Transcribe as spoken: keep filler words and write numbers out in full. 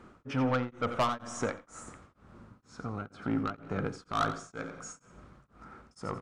originally the five sixths. So let's rewrite that as five sixths. So